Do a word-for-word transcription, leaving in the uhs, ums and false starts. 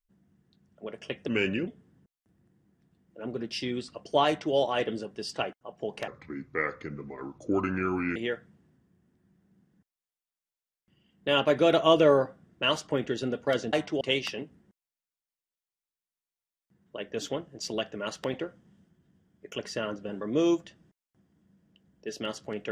I'm going to click the menu, and I'm going to choose Apply to all items of this type. I'll pull Captivate back into my recording area here. Now, if I go to other mouse pointers in the presentation, like this one, and select the mouse pointer, the click sound's been removed. This mouse pointer